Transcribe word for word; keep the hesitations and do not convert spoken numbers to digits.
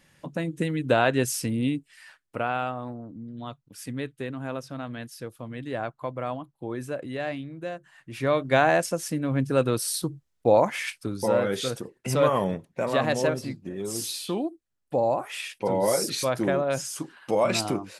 Falta intimidade assim para uma se meter num relacionamento seu familiar, cobrar uma coisa e ainda jogar essa assim no ventilador. Supostos? A pessoa Posto. só Irmão, pelo já recebe amor de assim, Deus. supostos? Com Posto, aquela. suposto. Não.